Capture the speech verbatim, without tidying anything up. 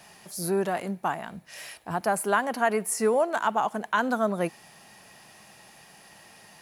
Söder in Bayern. Da hat das lange Tradition, aber auch in anderen Regionen.